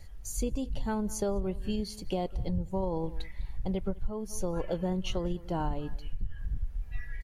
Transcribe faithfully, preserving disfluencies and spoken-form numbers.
City Council refused to get involved and the proposal eventually died.